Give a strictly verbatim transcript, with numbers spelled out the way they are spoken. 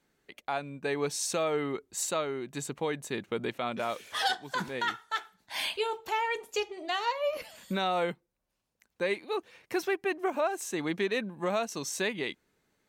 And they were so, so disappointed when they found out it wasn't me. Your parents didn't know? No. They, well, because we've been rehearsing. We've been in rehearsal singing.